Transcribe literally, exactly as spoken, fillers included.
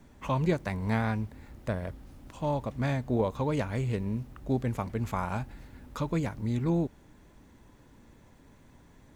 พร้อมที่จะแต่งงานแต่พ่อกับแม่กูเขาก็อยากให้เห็นกูเป็นฝั่งเป็นฝาเขาก็อยากมีลูก